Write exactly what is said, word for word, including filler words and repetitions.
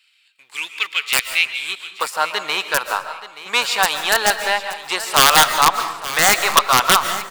Group project की पसंद नहीं करता, हमेशा इयां लगता है जे सारा काम मैं के मकाना।